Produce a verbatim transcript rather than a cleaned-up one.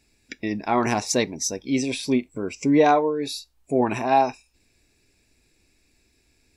in hour and a half segments. Like Ease Your Sleep for three hours, four and a half.